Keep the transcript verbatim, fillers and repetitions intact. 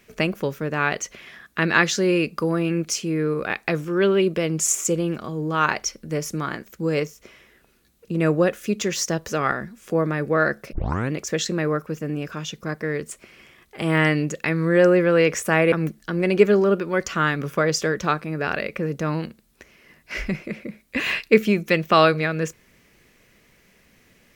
thankful for that. I'm actually going to, I've really been sitting a lot this month with, you know, what future steps are for my work, and especially my work within the Akashic Records. And I'm really, really excited. I'm I'm going to give it a little bit more time before I start talking about it, because I don't, if you've been following me on this